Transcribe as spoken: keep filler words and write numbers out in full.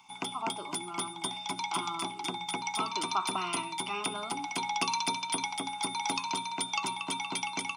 pho tượng uh, pho tượng Phật Bà cao lớn.